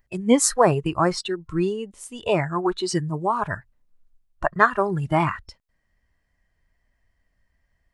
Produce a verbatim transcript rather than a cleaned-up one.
In this way, the oyster breathes the air which is in the water. But not only that.